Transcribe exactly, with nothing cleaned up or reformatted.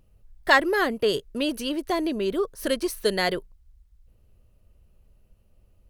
కర్మ అంటే మీ జీవితాన్ని మీరు సృజిస్తున్నారు.